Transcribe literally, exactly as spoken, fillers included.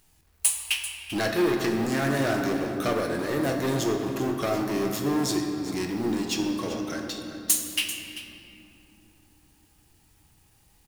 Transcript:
natereka ennyaanya yange mu kkabada naye nagenza okutuuka ng'evunze ng'erimu n'ekiwuka wakati.